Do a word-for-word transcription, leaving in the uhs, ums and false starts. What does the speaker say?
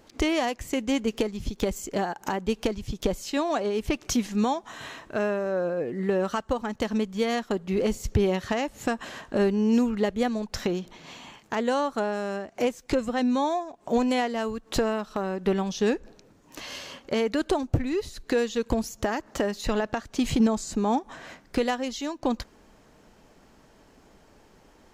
à accéder des qualifications, à, à des qualifications et effectivement euh, le rapport intermédiaire du S P R F euh, nous l'a bien montré. Alors euh, est-ce que vraiment on est à la hauteur euh, de l'enjeu? Et d'autant plus que je constate sur la partie financement que la région compte